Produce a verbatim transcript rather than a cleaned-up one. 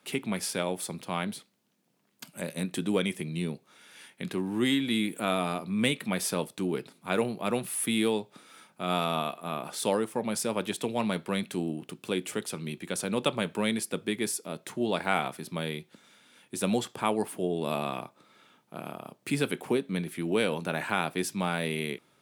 kick myself sometimes uh, and to do anything new and to really uh, make myself do it. I don't I don't feel uh, uh, sorry for myself. I just don't want my brain to to play tricks on me, because I know that my brain is the biggest uh, tool I have. Is my is the most powerful uh, uh, piece of equipment, if you will, that I have. Is my